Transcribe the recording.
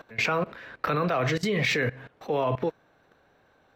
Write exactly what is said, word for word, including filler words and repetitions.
伤，可能导致近视或不